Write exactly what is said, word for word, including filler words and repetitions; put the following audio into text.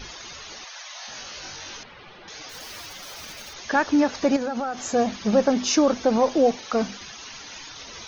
Как мне авторизоваться в этом чертово окко?